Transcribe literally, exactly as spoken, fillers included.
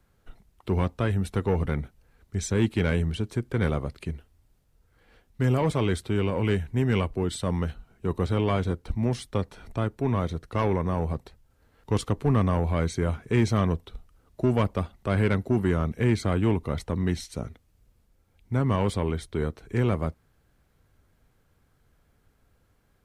Tuhatta ihmistä kohden, missä ikinä ihmiset sitten elävätkin. Meillä osallistujilla oli nimilapuissamme joko sellaiset mustat tai punaiset kaulanauhat, koska punanauhaisia ei saanut kuvata tai heidän kuviaan ei saa julkaista missään. Nämä osallistujat elävät